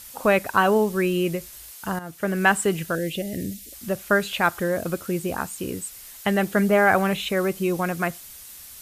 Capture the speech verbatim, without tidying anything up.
quick, I will read uh, from the Message version, the first chapter of Ecclesiastes. And then from there, I want to share with you one of my